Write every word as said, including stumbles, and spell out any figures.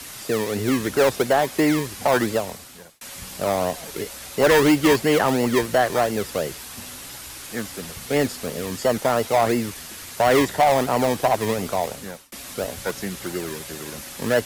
and he's a girl to back to, the party's on. Yeah. Uh, whatever he gives me, I'm going to give it back right in his face. Instantly. Instantly. And sometimes while he's, while he's calling, I'm on top of him calling. Yeah. So that seems to really work. And that's